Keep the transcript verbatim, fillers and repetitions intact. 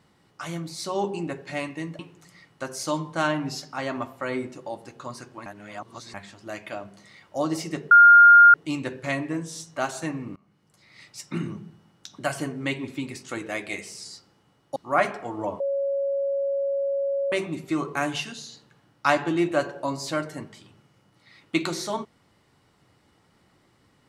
I am so independent that sometimes I am afraid of the consequences of actions. Like, uh, honestly, the independence doesn't doesn't make me think straight, I guess. Right or wrong? Make me feel anxious. I believe that uncertainty, because some